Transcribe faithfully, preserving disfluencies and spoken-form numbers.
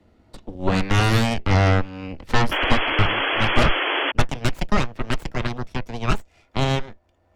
when I um, first back in Mexico, I'm from Mexico and I moved here to the U S, um,